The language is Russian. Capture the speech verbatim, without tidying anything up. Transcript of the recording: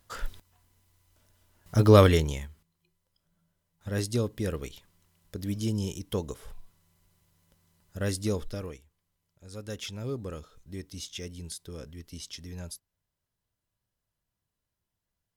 Оглавление. Раздел первый. Подведение итогов. Раздел второй. Задачи на выборах две тысячи одиннадцатого — две тысячи двенадцатого.